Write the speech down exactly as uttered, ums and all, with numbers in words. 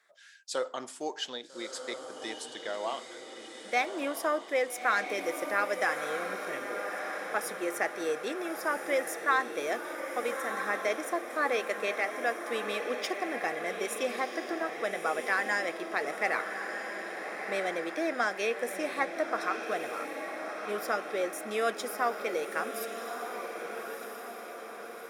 So unfortunately, we expect the deaths to go up. දැන් New south Wales ප්‍රාන්තයේ දෙසට අවධානය යොමු කරමු. පසුගිය සතියේදී නිව් සවුත් වේල්ස් ප්‍රාන්තය කොවිඩ් සඳහා දැඩි සත්කාර ඒකකයට ඇතුළත් වීමේ උච්චතම ගණන දෙසිය හැත්තෑ තුනක් වන බවට අනාවැකි පළ කරා. මේ වන විට එම අගය එකසිය හැත්තෑ පහක් වනවා. නිව් සවුත් වේල්ස් නියෝජ්‍ය සෞඛ්‍ය ලේකම්